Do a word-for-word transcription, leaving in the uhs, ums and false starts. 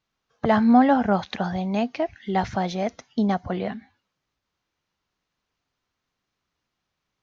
Plasmó los rostros de Necker, Lafayette y Napoleón.